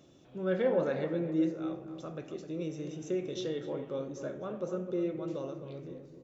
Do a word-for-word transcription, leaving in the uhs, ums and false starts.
no my friend was like having this um some package thing he say he say can share with four people it's like one person pay one dollar for the day